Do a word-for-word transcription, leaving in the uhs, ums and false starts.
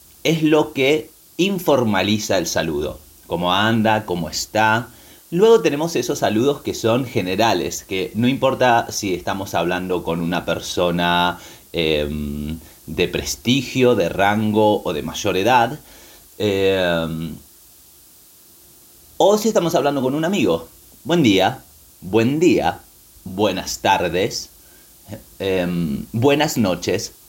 es lo que informaliza el saludo. Cómo anda, cómo está. Luego tenemos esos saludos que son generales, que no importa si estamos hablando con una persona eh, de prestigio, de rango o de mayor edad, eh, o si estamos hablando con un amigo. Buen día, buen día, buenas tardes, eh, buenas noches,